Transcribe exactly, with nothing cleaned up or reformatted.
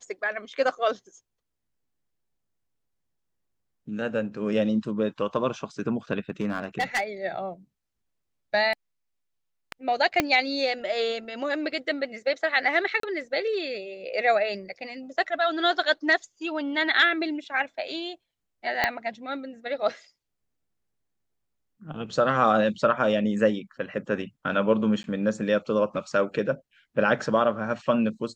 نفسك بقى، انا مش كده خالص. لا ده انتوا يعني انتوا بتعتبر شخصيتين مختلفتين على ده كده. حقيقي اه. الموضوع كان يعني م- آه مهم جدا بالنسبه لي بصراحه. انا اهم حاجه بالنسبه لي الروقان، لكن المذاكره بقى وان انا اضغط نفسي وان انا اعمل مش عارفه ايه، لا لا، ما كانش مهم بالنسبه لي خالص. انا بصراحه بصراحه يعني زيك في الحته دي، انا برضو مش من الناس اللي هي بتضغط نفسها وكده. بالعكس بعرف هاف فن في وسط